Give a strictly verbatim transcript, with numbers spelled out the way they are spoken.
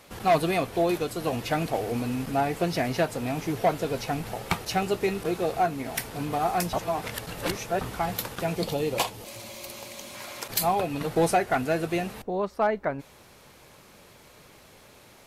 那我这边有多一个这种枪头，我们来分享一下怎么样去换这个枪头。枪这边有一个按钮，我们把它按下，来开，这样就可以了。然后我们的活塞杆在这边，活塞杆。